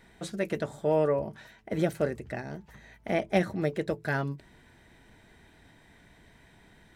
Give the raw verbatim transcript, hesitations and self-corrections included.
Ώσατε και το χώρο διαφορετικά. Ε, έχουμε και το camp.